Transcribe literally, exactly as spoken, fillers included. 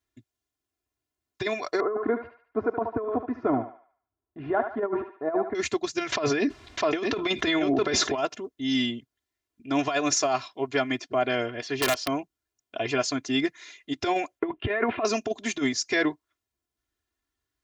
Tem um, eu, eu creio que você pode ter outra opção. Já que é o, é o que eu estou considerando fazer, fazer eu também tenho eu o também P S quatro tenho. E não vai lançar, obviamente, para essa geração, a geração antiga. Então, eu quero fazer um pouco dos dois. Quero